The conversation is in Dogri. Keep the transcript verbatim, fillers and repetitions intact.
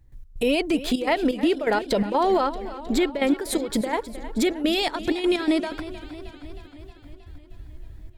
एह् दिक्खियै मिगी बड़ा चंभा होआ जे बैंक सोचदा ऐ जे में अपने ञ्याणे दा